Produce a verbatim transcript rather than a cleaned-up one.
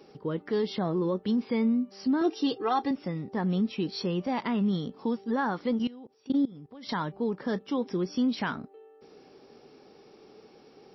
国歌手罗宾森 Smokey Robinson 的名曲《谁在爱你》 Who's Loving You 吸引不少顾客驻足欣赏。